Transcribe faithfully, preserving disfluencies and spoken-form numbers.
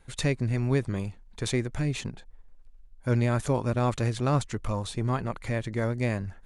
have taken him with me to see the patient, only I thought that after his last repulse he might not care to go again.